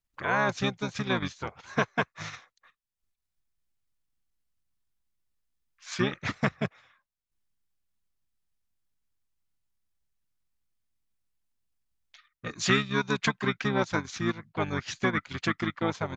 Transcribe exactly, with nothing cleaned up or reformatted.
Ah, Ah, sí, sí, entonces sí entonces lo he lo he visto. visto. Sí, Sí, eh, sí, sí, yo yo de de hecho hecho creí creo que que iba ibas a por decir decir cuando como dijiste tipo de de cliché, cliché, creí que creo que ibas a vas a